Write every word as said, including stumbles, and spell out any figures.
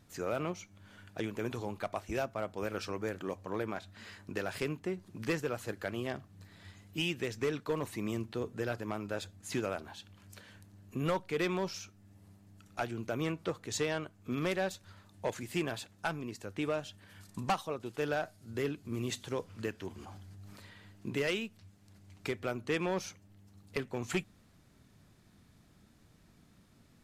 ciudadanos, ayuntamientos con capacidad para poder resolver los problemas de la gente desde la cercanía y desde el conocimiento de las demandas ciudadanas. No queremos ayuntamientos que sean meras oficinas administrativas bajo la tutela del ministro de turno. De ahí que planteemos el conflicto